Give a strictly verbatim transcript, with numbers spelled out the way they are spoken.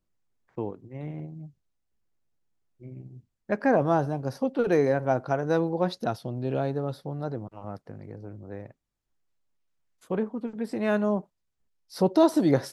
そうね。ねだからまあ、なんか外でなんか体を動かして遊んでる間はそんなでもなかったような気がするので、それほど別にあの、外遊びが好